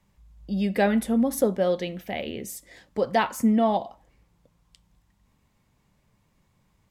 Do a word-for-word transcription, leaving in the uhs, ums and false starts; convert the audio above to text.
you go into a muscle building phase, but that's not